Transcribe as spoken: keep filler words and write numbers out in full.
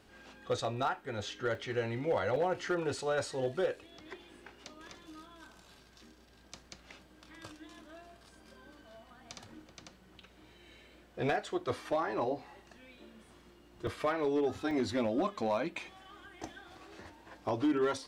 because I'm not going to stretch it anymore. I don't want to trim this last little bit. And that's what the final, the final little thing is going to look like. I'll do the rest